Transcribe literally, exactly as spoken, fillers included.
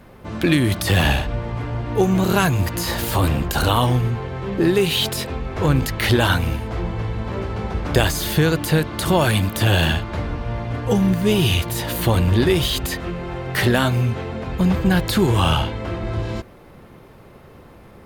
Blüte, umrankt von Traum, Licht und Klang. Das vierte träumte, umweht von Licht, Klang und Natur.